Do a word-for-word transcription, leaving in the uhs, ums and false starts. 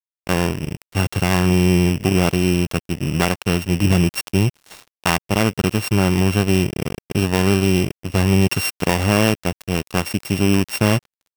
teatrálny, bujari, taký barokézny, dynamický. A práve preto sme mužovi zvolili veľmi niečo strohé, také klasicizujúce,